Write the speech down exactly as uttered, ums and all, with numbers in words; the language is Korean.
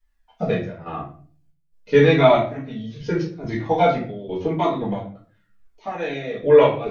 하다 있잖아. 걔네가 그렇게 이십 센티미터까지 커가지고 손바닥은 막 팔에 올라와가지고